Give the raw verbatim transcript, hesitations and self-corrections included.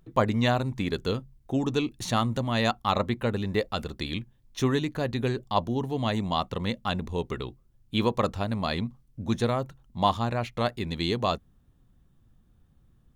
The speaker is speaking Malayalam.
പടിഞ്ഞാറൻ തീരത്ത്, കൂടുതൽ ശാന്തമായ അറബിക്കടലിന്റെ അതിർത്തിയിൽ, ചുഴലിക്കാറ്റുകൾ അപൂർവ്വമായി മാത്രമേ അനുഭവപ്പെടൂ, ഇവ പ്രധാനമായും ഗുജറാത്ത്, മഹാരാഷ്ട്ര എന്നിവയെ ബാധിക്കും.